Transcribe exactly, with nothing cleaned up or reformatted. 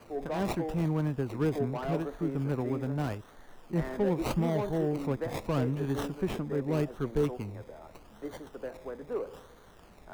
To ascertain when it has risen, cut it through the middle with a knife. If full of small holes like a sponge, it is sufficiently light for baking. This is the best way to do it.